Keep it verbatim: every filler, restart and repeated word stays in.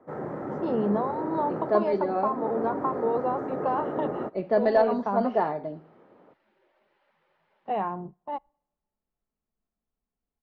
Sim, não, não que eu tá conheço melhor... famo, lugar famoso assim pra... Ele tá melhor almoçar no Garden. É, é.